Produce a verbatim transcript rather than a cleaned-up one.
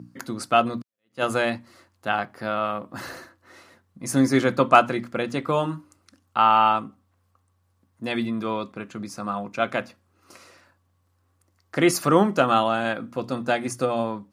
tu spadnuté reťaze, tak uh, myslím si, že to patrí k pretekom a nevidím dôvod, prečo by sa malo čakať. Chris Froome tam ale potom takisto